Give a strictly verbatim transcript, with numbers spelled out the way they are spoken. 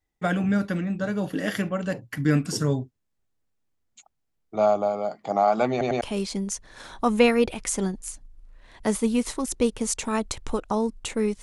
عليهم مية وتمانين درجة وفي الآخر برضك بينتصر هو. لا لا لا كان عالمي. Occasions of varied excellence, as the youthful speakers tried to put old truths